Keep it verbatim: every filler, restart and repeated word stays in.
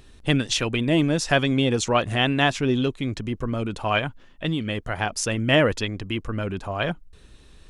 Him that shall be nameless, having me at his right hand, naturally looking to be promoted higher, and you may perhaps say meriting to be promoted higher.